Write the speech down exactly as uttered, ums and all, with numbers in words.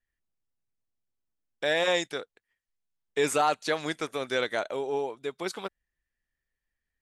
É, então. Exato, tinha muita tonteira, cara. O, o- depois que eu